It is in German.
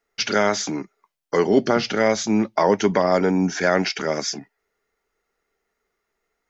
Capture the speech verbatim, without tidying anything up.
Straßen: Europastraßen, Autobahnen, Fernstraßen.